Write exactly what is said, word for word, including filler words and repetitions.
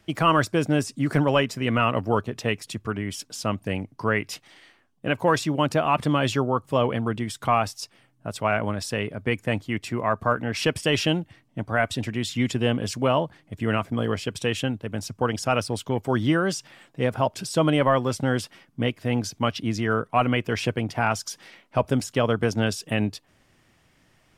e-commerce business, you can relate to the amount of work it takes to produce something great. And of course, you want to optimize your workflow and reduce costs. That's why I want to say a big thank you to our partner, ShipStation, and perhaps introduce you to them as well. If you're not familiar with ShipStation, they've been supporting Side Hustle School for years. They have helped so many of our listeners make things much easier, automate their shipping tasks, help them scale their business, and